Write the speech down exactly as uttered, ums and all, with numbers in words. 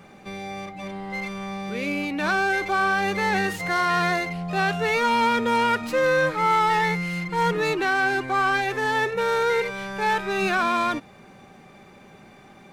We know by the sky that we are not too high, and we know by the moon that we are